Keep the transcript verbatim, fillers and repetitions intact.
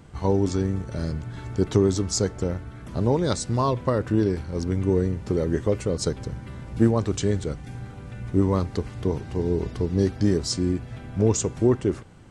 housing and the tourism sector, and only a small part really has been going to the agricultural sector. We want to change that. We want to, to, to, to make D F C more supportive